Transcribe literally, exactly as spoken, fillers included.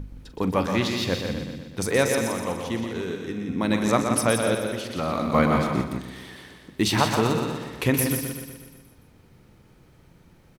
und war richtig happy. Das erste Mal, glaube ich, in meiner gesamten Zeit als Wichtler an Weihnachten. Ich hatte, kennst du...